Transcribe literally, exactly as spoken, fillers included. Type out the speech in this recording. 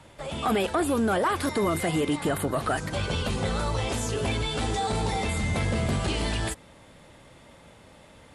amely azonnal láthatóan fehéríti a fogakat.